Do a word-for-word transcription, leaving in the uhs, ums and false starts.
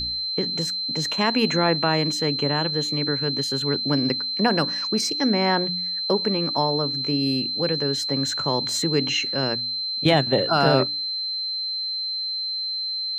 It, does does Cabby drive by and say, "Get out of this neighborhood"? This is where when the no no we see a man opening all of the what are those things called sewage? Uh, yeah, the, uh, the